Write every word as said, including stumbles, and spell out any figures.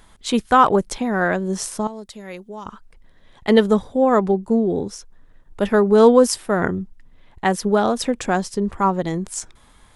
She thought with terror of the solitary walk, and of the horrible ghouls, but her will was firm, as well as her trust in Providence.